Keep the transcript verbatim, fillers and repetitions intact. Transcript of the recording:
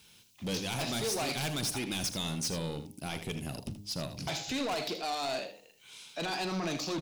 But I had I my like, I had my sleep mask on, so I couldn't help. So I feel like, uh, and I and I'm going to include